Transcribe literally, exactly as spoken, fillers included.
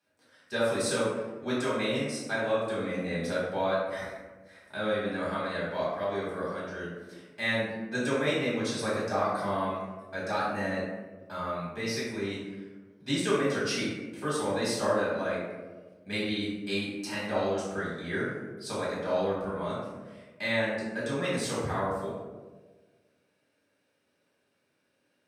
Definitely. So with domains, I love domain names. I've bought, I don't even know how many I've bought, probably over a hundred. And the domain name, which is like a .com, a .net, um, basically, these domains are cheap. First of all, they start at like maybe eight, ten dollars per year, so like a dollar per month. And a domain is so powerful.